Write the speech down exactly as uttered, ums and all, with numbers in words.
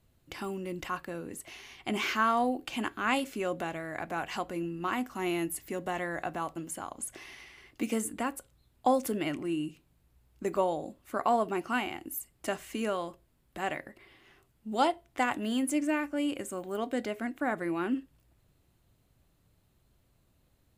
toned in tacos? And how can I feel better about helping my clients feel better about themselves? Because that's ultimately the goal for all of my clients, to feel better. What that means exactly is a little bit different for everyone.